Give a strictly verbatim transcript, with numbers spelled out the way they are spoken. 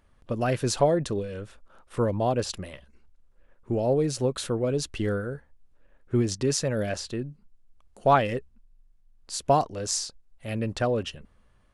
But life is hard to live for a modest man, who always looks for what is pure, who is disinterested, quiet, spotless, and intelligent.